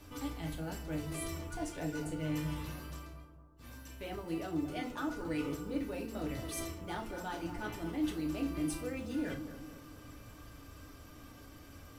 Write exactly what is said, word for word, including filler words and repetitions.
and Angela Briggs. Test drive it today. Family owned and operated Midway Motors, now providing complimentary maintenance for a year.